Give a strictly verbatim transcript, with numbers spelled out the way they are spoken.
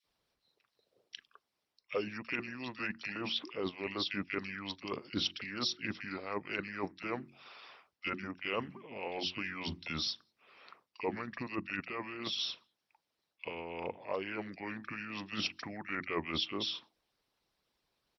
Uh, you can use the Eclipse as well as you can use the S T S. If you have any of them, then you can also use this. Coming to the database, uh, I am going to use these two databases.